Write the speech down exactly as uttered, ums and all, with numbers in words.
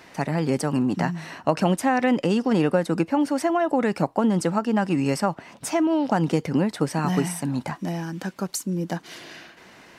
할 예정입니다. 음. 어, 경찰은 A군 일가족이 평소 생활고를 겪었는지 확인하기 위해서 채무 관계 등을 조사하고 네. 있습니다. 네, 안타깝습니다.